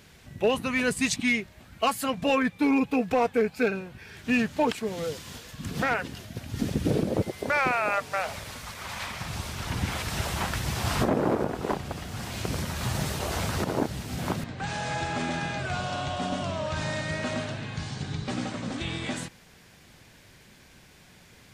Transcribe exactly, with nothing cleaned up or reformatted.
Поздрави на всички! Аз съм Боби Турото Батенце! И почваме! Мам! Мама!